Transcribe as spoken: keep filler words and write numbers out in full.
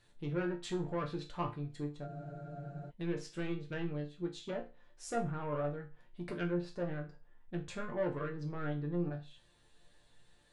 He heard the two horses talking to each other in a strange language, which yet, somehow or other, he could understand, and turn over in his mind in English.